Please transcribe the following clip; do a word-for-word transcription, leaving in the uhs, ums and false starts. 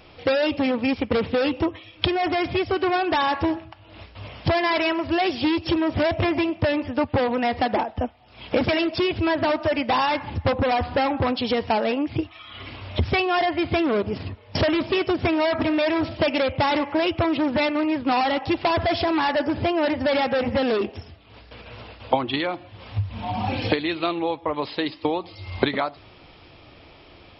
prefeito e o vice-prefeito, que no exercício do mandato tornaremos legítimos representantes do povo nessa data. Excelentíssimas autoridades, população pontigessalense, senhoras e senhores, solicito o senhor primeiro secretário Cleiton José Nunes Nora que faça a chamada dos senhores vereadores eleitos. Bom dia. Feliz ano novo para vocês todos. Obrigado.